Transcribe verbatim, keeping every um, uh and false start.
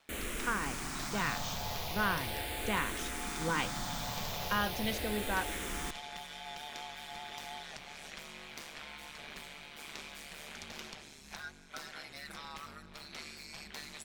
Hi, dash, vibe, dash, life. Uh, Tanishka, we've got...